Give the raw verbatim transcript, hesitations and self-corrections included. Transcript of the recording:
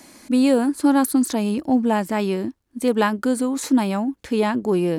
बेयो सरासनस्रायै अब्ला जायो जेब्ला गोजौ सुनायाव थैआ गयो।